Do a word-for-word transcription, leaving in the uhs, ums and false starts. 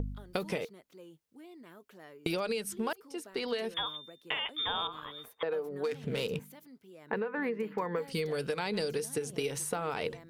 Okay. We're now closed. The audience might just be left with me. Another easy form of humor that I noticed is the aside.